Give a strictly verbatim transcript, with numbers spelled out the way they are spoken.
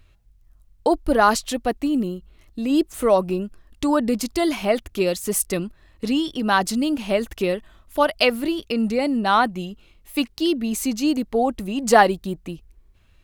ਉਪ ਰਾਸ਼ਟਰਪਤੀ ਨੇ leapfrogging to a digital healthcare system reimagining healthcare for every Indian ਨਾਂ ਦੀ ਫਿੱਕੀ BCG report ਵੀ ਜਾਰੀ ਕੀਤੀ।